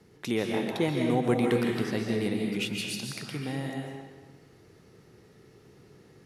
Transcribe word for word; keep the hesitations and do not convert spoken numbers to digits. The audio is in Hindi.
क्लियर दैट कि I am nobody to criticise the Indian education system, क्योंकि मैं